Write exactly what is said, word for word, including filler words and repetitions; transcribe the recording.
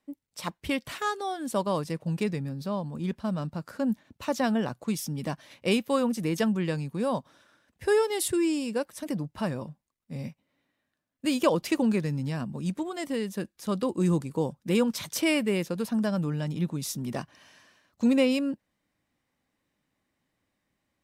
자필 탄원서가 어제 공개되면서 뭐 일파만파 큰 파장을 낳고 있습니다. 에이포 용지 네 장 분량이고요. 표현의 수위가 상당히 높아요. 예. 근데 이게 어떻게 공개됐느냐? 뭐 이 부분에 대해서도 의혹이고 내용 자체에 대해서도 상당한 논란이 일고 있습니다. 국민의힘